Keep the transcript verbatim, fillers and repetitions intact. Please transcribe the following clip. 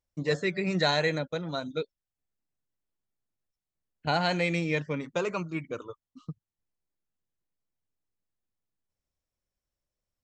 जैसे कहीं जा रहे ना अपन, मान लो। हाँ हाँ, नहीं नहीं, ईयरफोन ही पहले कंप्लीट कर लो।